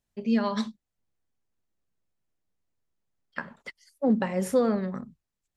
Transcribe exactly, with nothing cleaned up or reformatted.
海底哦，它它是那种白色的吗？